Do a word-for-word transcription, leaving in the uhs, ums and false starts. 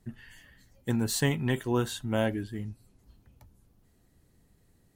in the Saint Nicholas Magazine.